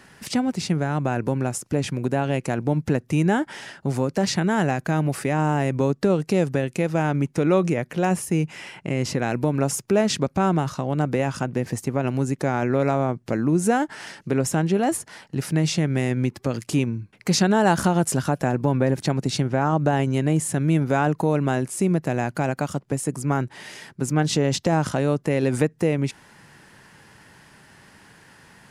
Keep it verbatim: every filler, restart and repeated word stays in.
אלף תשע מאות תשעים וארבע האלבום Last Splash מוגדר כאלבום פלטינה, ובאותה שנה הלהקה מופיעה באותו הרכב, בהרכב המיתולוגי הקלאסי של האלבום Last Splash, בפעם האחרונה ביחד בפסטיבל המוזיקה לולאפלוזה בלוס אנג'לס, לפני שהם מתפרקים. כשנה לאחר הצלחת האלבום ב-אלף תשע מאות תשעים וארבע, ענייני סמים ואלכוהול מאלצים את הלהקה לקחת פסק זמן, בזמן ששתי האחיות לבית משפחה